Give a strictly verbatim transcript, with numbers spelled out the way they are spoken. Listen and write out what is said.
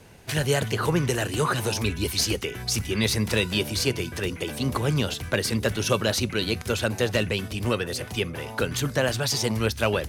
Muestra de Arte Joven de La Rioja dos mil diecisiete. Si tienes entre diecisiete y treinta y cinco años, presenta tus obras y proyectos antes del veintinueve de septiembre. Consulta las bases en nuestra web.